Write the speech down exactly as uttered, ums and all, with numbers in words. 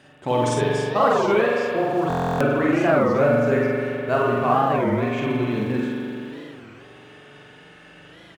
Caller six. Caller six. four four seven three seven six. That'll be fine. Make sure we